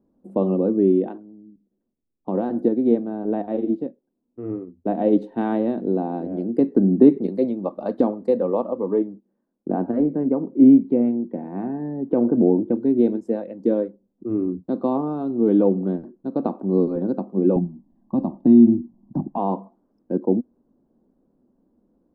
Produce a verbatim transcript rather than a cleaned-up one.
Phần là bởi vì anh hồi đó anh chơi cái game Light Age á. Ừ. Light Age hai á là yeah. những cái tình tiết, những cái nhân vật ở trong cái The Lord of the Rings là anh thấy nó giống y chang cả trong cái bộ trong cái game anh sẽ anh chơi. Ừ. Nó có người lùn nè, nó có tộc người, nó có tộc người lùn, có tộc tiên, tộc orc, rồi cũng